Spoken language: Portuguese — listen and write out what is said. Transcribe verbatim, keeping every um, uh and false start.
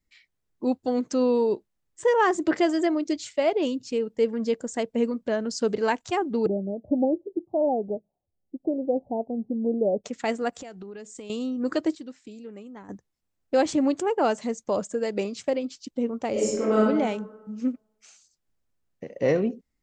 O ponto, sei lá, assim, porque às vezes é muito diferente. Eu teve um dia que eu saí perguntando sobre laqueadura, né? Pra um monte de colega. O que eles achavam de mulher que faz laqueadura sem nunca ter tido filho, nem nada. Eu achei muito legal as respostas. É bem diferente de perguntar isso pra uma mulher. É, eu